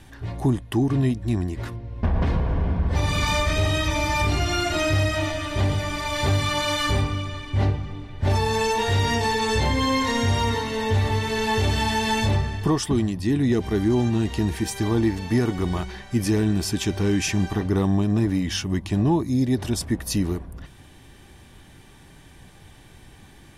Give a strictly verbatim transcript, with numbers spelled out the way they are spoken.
Культурный дневник. Прошлую неделю я провел на кинофестивале в Бергамо, идеально сочетающем программы новейшего кино и ретроспективы.